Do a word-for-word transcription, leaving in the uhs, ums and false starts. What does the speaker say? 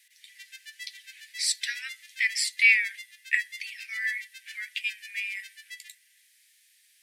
Stop and stare at the hard-working man.